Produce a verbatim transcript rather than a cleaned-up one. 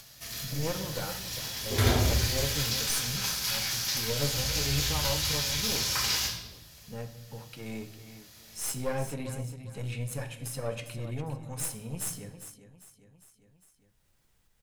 Em primeiro lugar, a primeira pergunta, sim, acho que elas vão poder reclamar do próprio do outro, né? Porque se a inteligência artificial adquirir uma consciência,